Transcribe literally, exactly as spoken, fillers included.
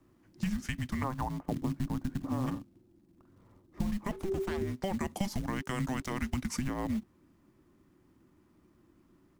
ยี่สิบสี่มิถุนายนสองพันสี่ร้อยเจ็ดสิบห้าสวัสดีครับคุณผู้ฟังต้อนรับเข้าสู่รายการรอยจารึกบันทึกสยาม